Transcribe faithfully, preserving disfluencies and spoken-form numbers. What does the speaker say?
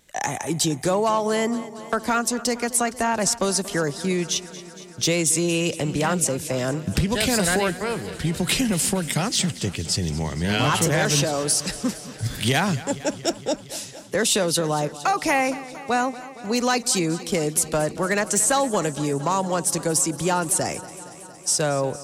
I, do you go all in for concert tickets like that? I suppose if you're a huge Jay-Z and Beyonce fan. People can't afford people can't afford concert tickets anymore. I mean, yeah. Lots of their shows. yeah. Their shows are like, okay, well, we liked you, kids, but we're going to have to sell one of you. Mom wants to go see Beyonce. So